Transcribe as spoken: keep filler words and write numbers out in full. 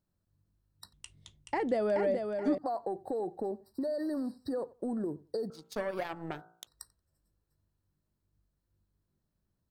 Edewere mkpọ okoko n'elu mpio ụlọ eji chọọ ya mma.